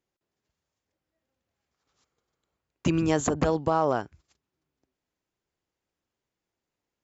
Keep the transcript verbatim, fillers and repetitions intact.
ты меня задолбала